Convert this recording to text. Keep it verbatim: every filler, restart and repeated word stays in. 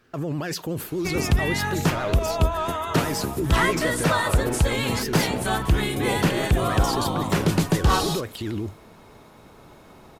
Estavam mais confusas ao explicá-las. Mas o dia dela parou, eu não sei se ela começa explicando tudo aquilo